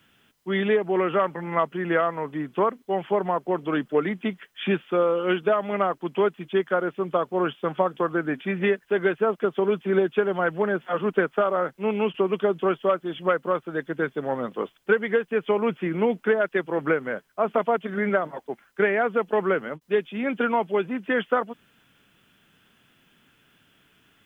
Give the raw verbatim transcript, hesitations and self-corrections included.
cu Ilie Bolojan până în aprilie anul viitor, conform acordului politic, și să își dea mâna cu toții cei care sunt acolo și sunt factori de decizie, să găsească soluțiile cele mai bune, să ajute țara, nu, nu să o ducă într-o situație și mai proastă decât este momentul ăsta. Trebuie găsite soluții, nu create probleme. Asta face Grindeanu acum. Creează probleme. Deci intri în opoziție și s-ar putea